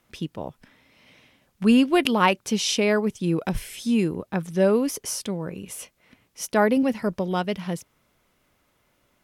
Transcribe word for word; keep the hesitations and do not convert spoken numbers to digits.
people. We would like to share with you a few of those stories, starting with her beloved husband.